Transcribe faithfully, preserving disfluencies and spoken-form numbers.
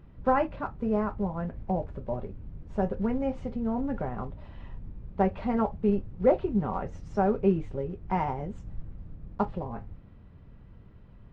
break up the outline of the body so that when they're sitting on the ground, they cannot be recognised so easily as a fly.